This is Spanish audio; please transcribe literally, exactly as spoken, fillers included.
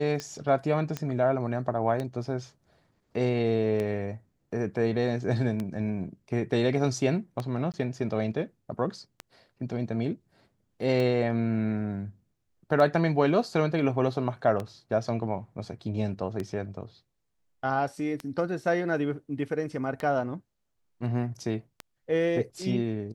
es relativamente similar a la moneda en Paraguay, entonces eh, eh, te diré, en- en- en- que, te diré que son cien más o menos, cien ciento veinte aprox, ciento veinte mil. Em, pero hay también vuelos, solamente que los vuelos son más caros, ya son como, no sé, quinientos seiscientos. Ah, sí, entonces hay una dif- diferencia marcada, ¿no? Ujú, sí, Eh, sí, y sí.